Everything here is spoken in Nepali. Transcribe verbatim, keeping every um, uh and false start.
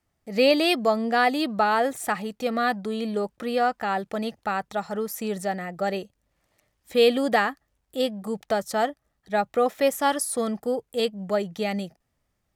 रेले बङ्गाली बाल साहित्यमा दुई लोकप्रिय काल्पनिक पात्रहरू सिर्जना गरे, फेलुदा, एक गुप्तचर, र प्रोफेसर सोन्कू, एक वैज्ञानिक।